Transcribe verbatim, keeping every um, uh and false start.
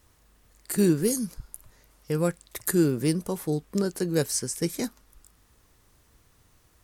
Kuvin. Jeg ble kuvin på foten etter glefsestikket.